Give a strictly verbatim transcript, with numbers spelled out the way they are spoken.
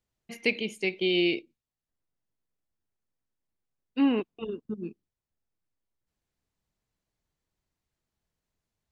素敵素敵。うんうんうん。